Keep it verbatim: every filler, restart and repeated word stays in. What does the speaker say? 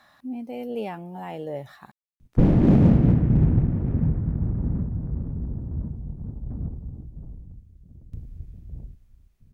ไม่ได้เลี้ยงอะไรเลยค่ะ